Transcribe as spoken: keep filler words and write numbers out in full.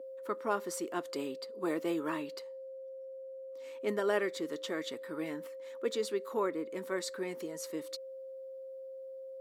For Prophecy Update, where they write, in the letter to the church at Corinth, which is recorded in First Corinthians fifteen,